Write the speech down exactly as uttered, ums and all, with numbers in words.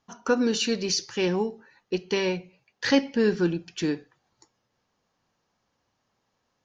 comme Monsieur Despréaux était très peu voluptueux.